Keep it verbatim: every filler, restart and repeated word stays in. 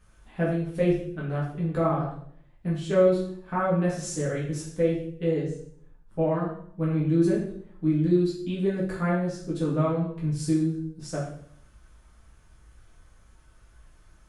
having faith enough in God, and shows how necessary this faith is. For when we lose it, we lose even the kindness which alone can soothe the suffering.